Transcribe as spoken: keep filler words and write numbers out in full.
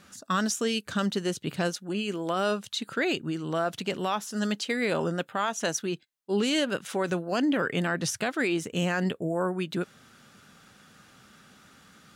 honestly come to this because we love to create. We love to get lost in the material, in the process. We live for the wonder in our discoveries, and or we do it